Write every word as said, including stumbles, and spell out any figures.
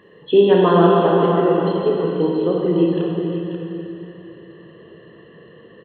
Тія мала платити гості по сімсот лір.